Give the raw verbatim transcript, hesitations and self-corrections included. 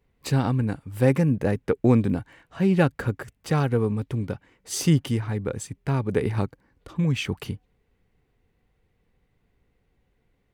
ꯃꯆꯥ ꯑꯃꯅ ꯚꯦꯒꯟ ꯗꯥꯏꯠꯇ ꯑꯣꯟꯗꯨꯅ ꯍꯩ-ꯔꯥ ꯈꯛ ꯆꯥꯔꯕ ꯃꯇꯨꯡꯗ ꯁꯤꯈꯤ ꯍꯥꯏꯕ ꯑꯁꯤ ꯇꯥꯕꯗ ꯑꯩꯍꯥꯛ ꯊꯝꯃꯣꯏ ꯁꯣꯛꯈꯤ ꯫